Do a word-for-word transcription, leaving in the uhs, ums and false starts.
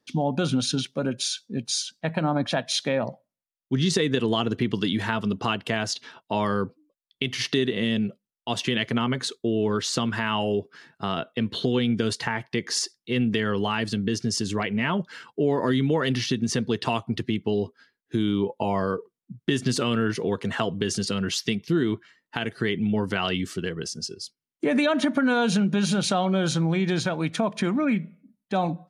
small businesses, but it's it's economics at scale. Would you say that a lot of the people that you have on the podcast are interested in Austrian economics or somehow uh, employing those tactics in their lives and businesses right now? Or are you more interested in simply talking to people who are business owners or can help business owners think through how to create more value for their businesses? Yeah, the entrepreneurs and business owners and leaders that we talk to really don't